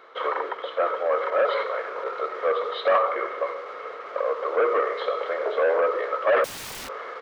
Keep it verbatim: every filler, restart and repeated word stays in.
When you spend more than estimated, it doesn't stop you from uh, delivering something that's already in the pipe.